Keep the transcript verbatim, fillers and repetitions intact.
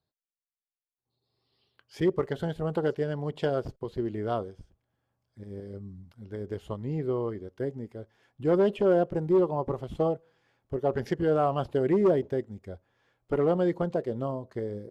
Sí, porque es un instrumento que tiene muchas posibilidades eh, de, de sonido y de técnica. Yo de hecho he aprendido como profesor, porque al principio yo daba más teoría y técnica, pero luego me di cuenta que no, que